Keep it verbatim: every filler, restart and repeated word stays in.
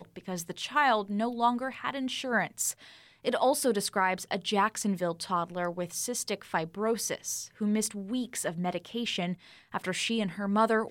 because the child no longer had insurance. It also describes a Jacksonville toddler with cystic fibrosis who missed weeks of medication after she and her mother